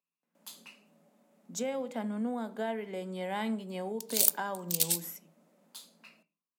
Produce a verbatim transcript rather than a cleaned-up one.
Je, utanunua gari lenye rangi nyeupe au nyeusi?